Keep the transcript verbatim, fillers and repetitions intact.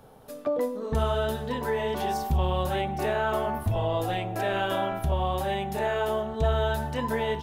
London Bridge is falling down, falling down, falling down. London Bridge